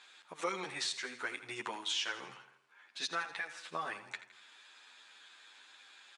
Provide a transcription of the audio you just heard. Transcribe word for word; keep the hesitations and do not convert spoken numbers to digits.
Of Roman history great Nebol's shown, 'tis nine-tenths flying.